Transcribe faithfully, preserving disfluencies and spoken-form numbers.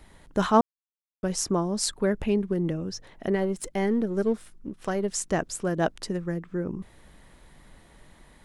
The hall was by small, square-paned windows, and at its end a little f- flight of steps led up to the red room.